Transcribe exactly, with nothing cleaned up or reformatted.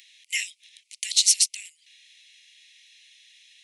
Now, the Duchess is done.